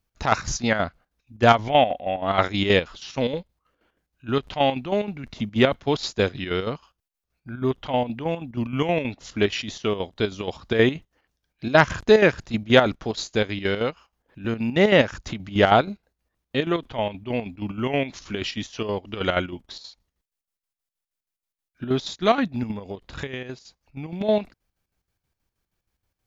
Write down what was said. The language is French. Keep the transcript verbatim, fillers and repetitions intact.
tarsien d'avant en arrière sont le tendon du tibia postérieur, le tendon du long fléchisseur des orteils, l'artère tibiale postérieure, le nerf tibial et le tendon du long fléchisseur de l'hallux. Le slide numéro treize nous montre